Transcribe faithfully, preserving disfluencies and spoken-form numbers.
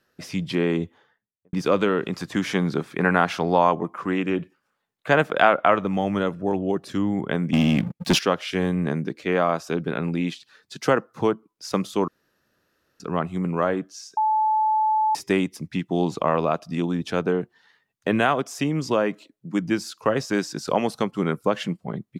I C J, these other institutions of international law were created kind of out, out of the moment of World War Two and the destruction and the chaos that had been unleashed to try to put some sort of around human rights. States and peoples are allowed to deal with each other. And now it seems like with this crisis, it's almost come to an inflection point